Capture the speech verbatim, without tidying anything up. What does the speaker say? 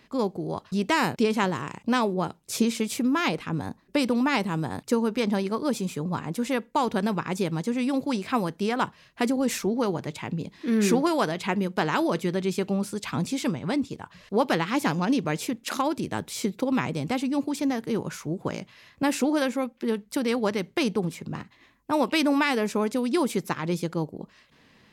个股一旦跌下来，那我其实去卖他们，被动卖他们，就会变成一个恶性循环，就是抱团的瓦解嘛。就是用户一看我跌了，他就会赎回我的产品，嗯、赎回我的产品。本来我觉得这些公司长期是没问题的，我本来还想往里边去抄底的，去多买一点，但是用户现在给我赎回，那赎回的时候就就得我得被动去卖，那我被动卖的时候就又去砸这些个股。